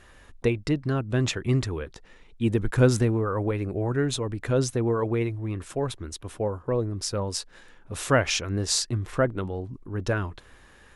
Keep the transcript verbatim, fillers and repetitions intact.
They did not venture into it, either because they were awaiting orders or because they were awaiting reinforcements before hurling themselves afresh on this impregnable redoubt.